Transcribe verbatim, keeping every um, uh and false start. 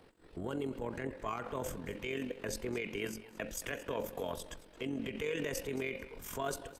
One important part of detailed estimate is abstract of cost. In detailed estimate, first